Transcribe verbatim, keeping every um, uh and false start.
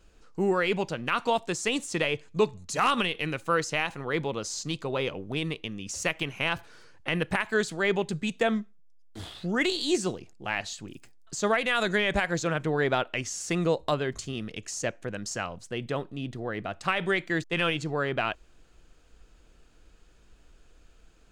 who were able to knock off the Saints today, looked dominant in the first half and were able to sneak away a win in the second half. And the Packers were able to beat them pretty easily last week. So right now, the Green Bay Packers don't have to worry about a single other team except for themselves. They don't need to worry about tiebreakers. They don't need to worry about